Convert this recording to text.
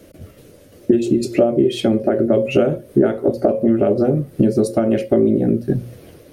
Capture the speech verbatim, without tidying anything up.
Jeśli sprawisz się tak dobrze, jak ostatnim razem, nie zostaniesz pominięty.